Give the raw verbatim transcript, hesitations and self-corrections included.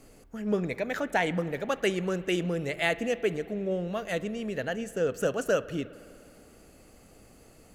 มึงเนี่ยก็ไม่เข้าใจมึงเนี่ยก็มาตีมึงตีมึงเนี่ยแอร์ที่นี่เป็นอย่างกูงงมากแอร์ที่นี่มีแต่หน้าที่เสิร์ฟเสิร์ฟก็เสิร์ฟผิด